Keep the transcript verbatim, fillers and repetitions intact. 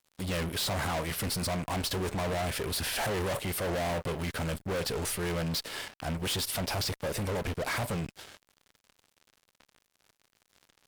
you know, somehow, for instance, I'm I'm still with my wife. It was very rocky for a while, but we kind of worked it all through, and and which is fantastic. But I think a lot of people that haven't